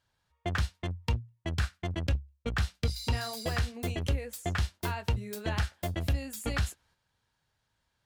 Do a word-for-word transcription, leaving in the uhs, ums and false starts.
Now when we kiss, I feel that physics